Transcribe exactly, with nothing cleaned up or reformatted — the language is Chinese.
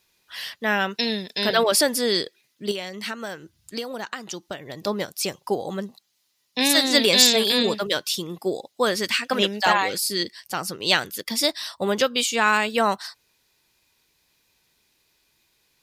那嗯，嗯可能我甚至连他们连我的案主本人都没有见过，我们甚至连声音我都没有听过、嗯嗯、或者是他根本就不知道我是长什么样子，可是我们就必须要用